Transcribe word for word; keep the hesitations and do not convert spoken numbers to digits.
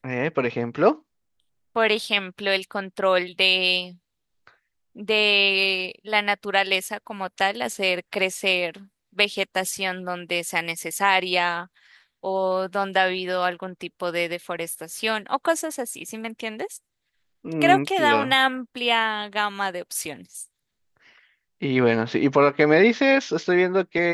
Eh, por ejemplo. Por ejemplo, el control de, de la naturaleza como tal, hacer crecer vegetación donde sea necesaria o donde ha habido algún tipo de deforestación o cosas así, ¿sí me entiendes? Creo Mm, que da claro. una amplia gama de opciones. Y bueno, sí. Y por lo que me dices, estoy viendo que